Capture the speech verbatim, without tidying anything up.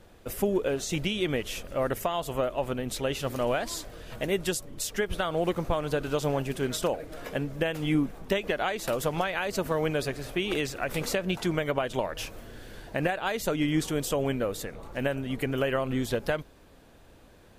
A full uh, C D image or the files of, a, of an installation of an O S, and it just strips down all the components that it doesn't want you to install. And then you take that I S O. So my I S O for Windows X P is, I think, seventy-two megabytes large. And that I S O you use to install Windows in. And then you can later on use that template.